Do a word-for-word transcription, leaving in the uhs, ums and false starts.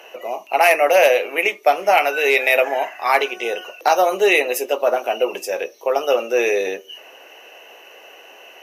இருக்கும். ஆனா என்னோட விழி பந்தானது எந்நேரமும் ஆடிக்கிட்டே இருக்கும். அதை வந்து எங்க சித்தப்பா தான் கண்டுபிடிச்சாரு. குழந்தை வந்து